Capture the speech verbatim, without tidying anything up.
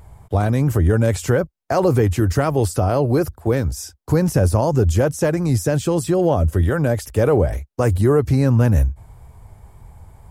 Planning for your next trip? Elevate your travel style with Quince. Quince has all the jet-setting essentials you'll want for your next getaway, like European linen,